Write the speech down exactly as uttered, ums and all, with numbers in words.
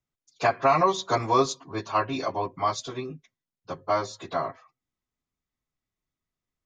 Kapranos conversed with Hardy about mastering the bass guitar.